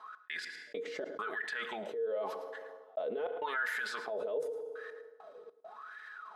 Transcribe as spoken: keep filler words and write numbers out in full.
Make sure that we're taking care of uh, not only our physical health,